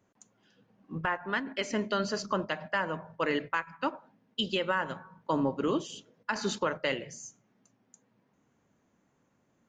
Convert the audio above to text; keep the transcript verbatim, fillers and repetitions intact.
Batman es entonces contactado por el Pacto y llevado, como Bruce, a sus cuarteles.